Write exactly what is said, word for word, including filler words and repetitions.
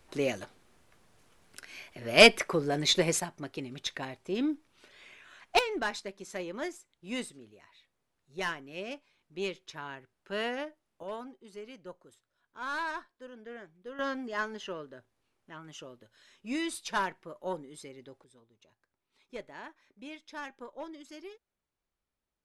tıklayalım. Evet, kullanışlı hesap makinemi çıkartayım. En baştaki sayımız yüz milyar. Yani bir çarpı on üzeri dokuz. Ah, durun durun durun, yanlış oldu. Yanlış oldu. yüz çarpı on üzeri dokuz olacak. Ya da bir çarpı on üzeri